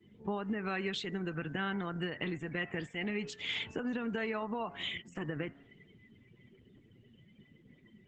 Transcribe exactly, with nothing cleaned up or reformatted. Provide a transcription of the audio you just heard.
podneva. Još jednom dobar dan od Elizabete Arsenović. S obzirom da je ovo sada već